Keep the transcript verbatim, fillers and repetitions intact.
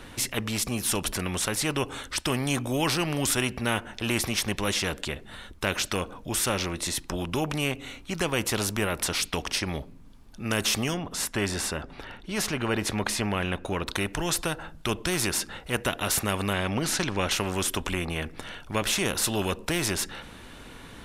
Объяснить собственному соседу, что негоже мусорить на лестничной площадке. Так что усаживайтесь поудобнее и давайте разбираться, что к чему. Начнем с тезиса. Если говорить максимально коротко и просто, то тезис – это основная мысль вашего выступления. Вообще, слово «тезис»